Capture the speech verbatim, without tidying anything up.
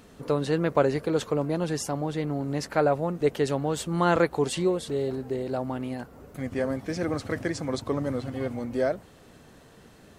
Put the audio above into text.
Entonces me parece que los colombianos estamos en un escalafón de que somos más recursivos de, de la humanidad. Definitivamente, si algo nos caracterizamos los colombianos a nivel mundial